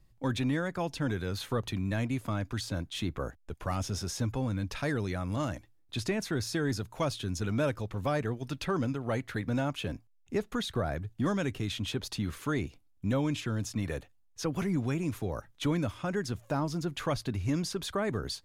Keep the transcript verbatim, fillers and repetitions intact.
or generic alternatives for up to ninety-five percent cheaper. The process is simple and entirely online. Just answer a series of questions and a medical provider will determine the right treatment option. If prescribed, your medication ships to you free. No insurance needed. So what are you waiting for? Join the hundreds of thousands of trusted Hims subscribers